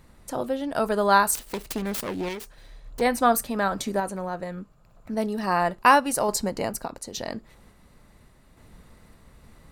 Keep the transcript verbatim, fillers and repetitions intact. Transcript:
television over the last fifteen or so years. Dance Moms came out in two thousand eleven. And then you had Abby's Ultimate Dance Competition.